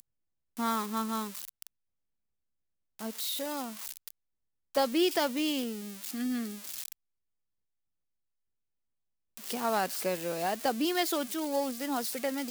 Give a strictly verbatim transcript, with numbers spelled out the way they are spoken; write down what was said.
हाँ हाँ हाँ। अच्छा। तभी तभी। हम्म। क्या बात कर रहे हो यार, तभी मैं सोचूं वो उस दिन हॉस्पिटल में